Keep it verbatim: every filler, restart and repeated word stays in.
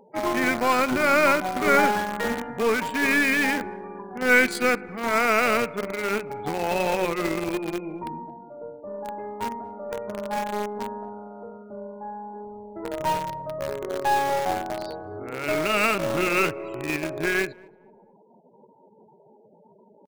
il va naître bougie et se perdre dans l'eau. C'est l'un d'eux qu'il désire.